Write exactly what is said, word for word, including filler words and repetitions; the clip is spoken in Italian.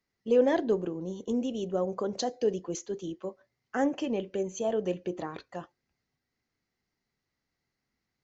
Leonardo Bruni individua un concetto di questo tipo anche nel pensiero del Petrarca.